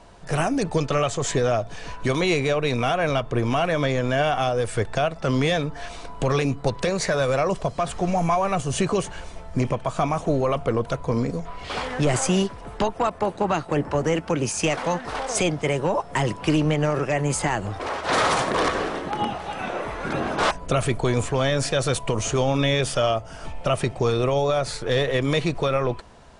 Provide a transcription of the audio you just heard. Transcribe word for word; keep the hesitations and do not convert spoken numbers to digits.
grande contra la sociedad. Yo me llegué a orinar en la primaria, me llegué a defecar también por la impotencia de ver a los papás cómo amaban a sus hijos. Mi papá jamás jugó la pelota conmigo. Y así, poco a poco, bajo el poder policíaco, se entregó al crimen organizado. Tráfico de influencias, extorsiones, uh, tráfico de drogas. Eh, en México era lo que